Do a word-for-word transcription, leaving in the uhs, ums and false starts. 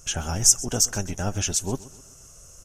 Schereis oder skandinavisches Wort